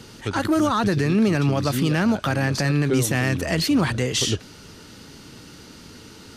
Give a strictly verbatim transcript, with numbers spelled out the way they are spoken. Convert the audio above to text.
أكبر عدد من الموظفين مقارنة بسنة ألفين وأحد عشر.